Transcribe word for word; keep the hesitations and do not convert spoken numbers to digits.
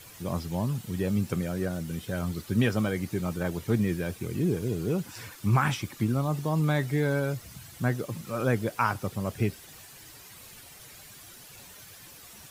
az van, ugye, mint ami a jelenetben is elhangzott, hogy mi az a melegítő nadrág, vagy hogy nézel ki, hogy másik pillanatban meg, meg a legártatlanabb hét